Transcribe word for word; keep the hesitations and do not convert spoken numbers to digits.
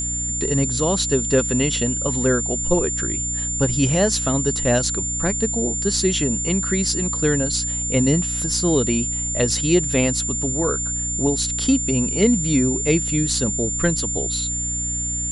an exhaustive definition of lyrical poetry, but he has found the task of practical decision increase in clearness and in facility as he advanced with the work, whilst keeping in view a few simple principles.